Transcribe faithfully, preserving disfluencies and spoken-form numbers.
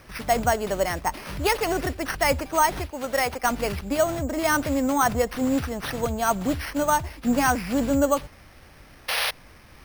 Считай два вида варианта. Если вы предпочитаете классику, выбирайте комплект с белыми бриллиантами, ну а для ценителей всего необычного, неожиданного,